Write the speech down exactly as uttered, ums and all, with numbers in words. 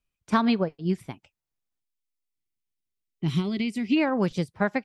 Tell me what you think. The holidays are here, which is perfect